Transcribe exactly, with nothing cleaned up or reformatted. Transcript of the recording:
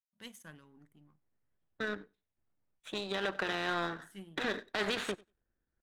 pesa lo último. Mm, sí, yo lo creo. Sí. Es difícil.